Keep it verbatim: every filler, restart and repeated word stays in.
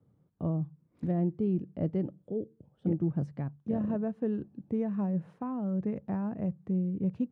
at være en del af den ro, som ja. du har skabt? Jeg har i hvert fald, det jeg har erfaret, det er, at øh, jeg kan ikke